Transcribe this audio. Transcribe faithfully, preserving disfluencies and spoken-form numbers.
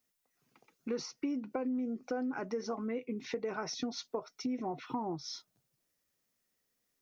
Le speed badminton a désormais une fédération sportive en France.